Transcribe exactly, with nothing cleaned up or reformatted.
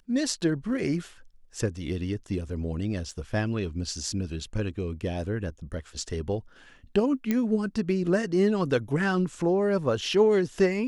"Mister Brief," said the idiot the other morning as the family of Missus Smithers Pedagog gathered at the breakfast table, "don't you want to be let in on the ground floor of a sure thing?"